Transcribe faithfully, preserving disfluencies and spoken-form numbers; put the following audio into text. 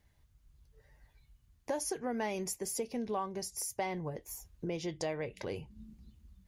Thus it remains the second longest span width, measured directly.